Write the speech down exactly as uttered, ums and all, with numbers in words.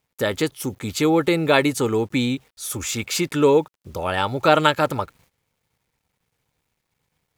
त्याचे चुकीचे वटेन गाडी चलोवपी सुशिक्षीत लोक दोळ्यांमुखार नाकात म्हाका.